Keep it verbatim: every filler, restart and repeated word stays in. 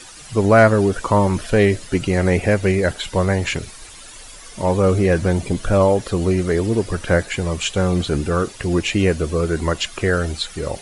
The latter, with calm faith, began a heavy explanation. Although he had been compelled to leave a little protection of stones and dirt to which he had devoted much care and skill.